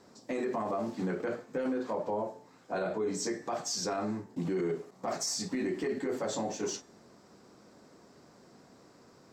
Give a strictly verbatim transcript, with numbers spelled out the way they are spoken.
indépendante qui ne per- permettra pas à la politique partisane de participer de quelque façon que ce soit